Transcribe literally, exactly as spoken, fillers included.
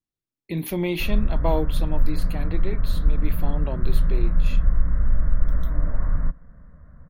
Information about some of these candidates may be found on this page.